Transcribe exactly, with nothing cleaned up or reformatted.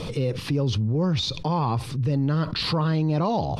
it feels worse off than not trying at all.